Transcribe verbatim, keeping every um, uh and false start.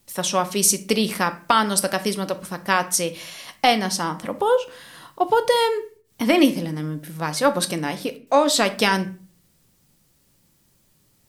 θα σου αφήσει τρίχα πάνω στα καθίσματα που θα κάτσει ένας άνθρωπος. Οπότε δεν ήθελε να με επιβάσει, όπως και να έχει, όσα κι αν